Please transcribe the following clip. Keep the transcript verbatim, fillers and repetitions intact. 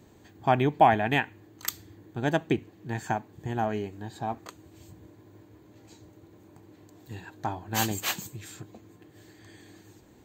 พอนิ้วปล่อยแล้วเนี่ยมันก็จะปิดนะครับให้เราเองนะครับเป่าหน้าเหล็กมีฝุ่น